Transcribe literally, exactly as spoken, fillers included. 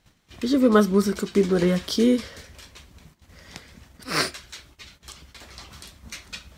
Deixa eu ver umas blusas que eu pendurei aqui.